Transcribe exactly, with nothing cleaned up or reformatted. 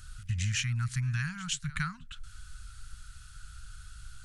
Did you see nothing there? Asked the Count.